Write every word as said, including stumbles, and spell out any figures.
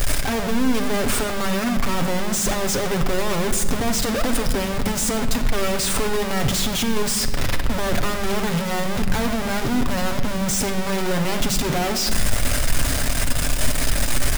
I believe that from my own province, as over the world, the best of everything is sent to Paris for your Majesty's use. But on the other hand, I do not eat lamb in the same way your Majesty does.